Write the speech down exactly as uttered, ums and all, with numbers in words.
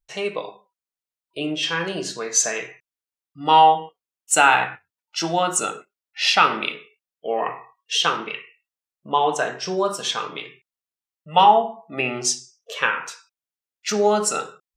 table. In Chinese we say 猫在桌子上面 or 上面。猫在桌子上面。猫 means cat. 桌子